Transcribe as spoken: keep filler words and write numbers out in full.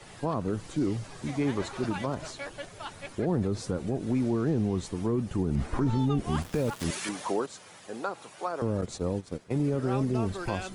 Father, too, he gave us good advice. Warned us that what we were in was the road to imprisonment and death in due course, and not to flatter ourselves that any other ending is possible.